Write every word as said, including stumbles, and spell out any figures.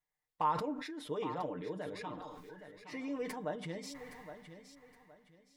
把头之所以让我留在了上头，是因为他完全